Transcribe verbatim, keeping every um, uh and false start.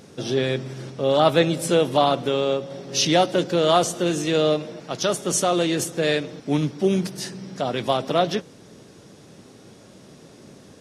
A venit să vadă și iată că astăzi această sală este un punct care va atrage